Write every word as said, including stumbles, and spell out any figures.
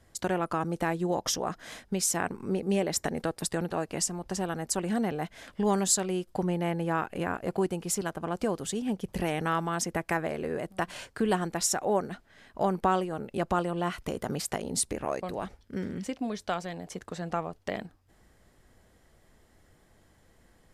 todellakaan mitään juoksua missään mielestäni, toivottavasti on nyt oikeassa, mutta sellainen, että se oli hänelle luonnossa liikkuminen ja, ja, ja kuitenkin sillä tavalla, että joutui siihenkin treenaamaan sitä kävelyä, että kyllähän tässä on, on paljon ja paljon lähteitä, mistä inspiroitua. Mm. Sitten muistaa sen, että sit kun sen tavoitteen